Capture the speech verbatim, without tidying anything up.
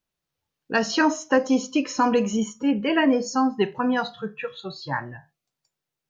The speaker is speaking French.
La science statistique semble exister dès la naissance des premières structures sociales.